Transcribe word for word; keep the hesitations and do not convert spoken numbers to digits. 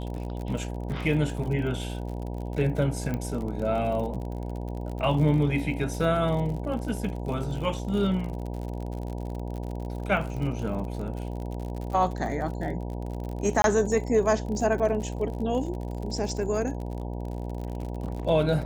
mas pequenas corridas tentando sempre ser legal, alguma modificação, pronto, esse tipo de coisas. Gosto de, de carros no geral, percebes? Ok, ok. E estás a dizer que vais começar agora um desporto novo? Começaste agora? Olha,